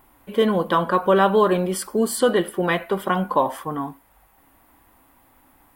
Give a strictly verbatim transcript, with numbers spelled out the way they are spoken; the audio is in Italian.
Ritenuta un capolavoro indiscusso del fumetto francofono.